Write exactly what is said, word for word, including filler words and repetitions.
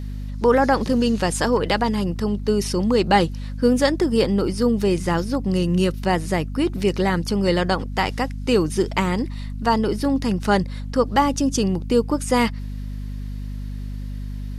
Bộ Lao động Thương binh và Xã hội đã ban hành thông tư số mười bảy hướng dẫn thực hiện nội dung về giáo dục nghề nghiệp và giải quyết việc làm cho người lao động tại các tiểu dự án và nội dung thành phần thuộc ba chương trình mục tiêu quốc gia